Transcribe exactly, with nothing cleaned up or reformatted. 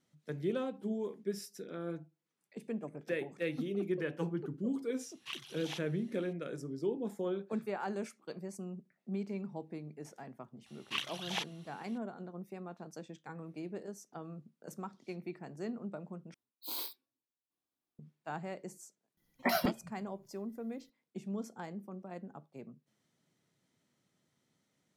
Daniela, du bist äh, ich bin doppelt der, derjenige, der doppelt gebucht ist. Äh, Terminkalender ist sowieso immer voll. Und wir alle sp- wissen, Meeting-Hopping ist einfach nicht möglich. Auch wenn es in der einen oder anderen Firma tatsächlich gang und gäbe ist. Ähm, es macht irgendwie keinen Sinn und beim Kunden. Daher ist das keine Option für mich. Ich muss einen von beiden abgeben.